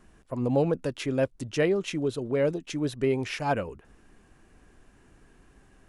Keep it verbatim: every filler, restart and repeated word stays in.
From the moment that she left the jail, she was aware that she was being shadowed.